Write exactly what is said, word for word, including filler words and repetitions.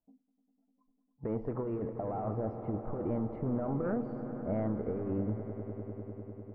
Basically, it allows us to put in two numbers and a